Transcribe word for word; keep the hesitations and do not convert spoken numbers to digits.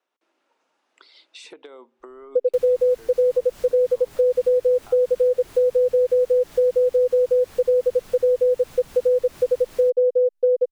Shadowbrook.